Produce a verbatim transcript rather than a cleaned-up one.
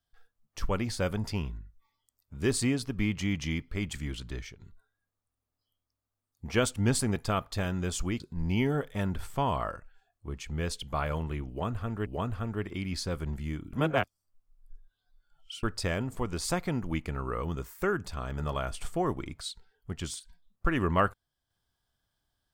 twenty seventeen. This is the B G G Page Views edition. Just missing the top ten this week, Near and Far, which missed by only one hundred, one hundred eighty-seven views. Number ten for the second week in a row and the third time in the last four weeks, which is pretty remarkable.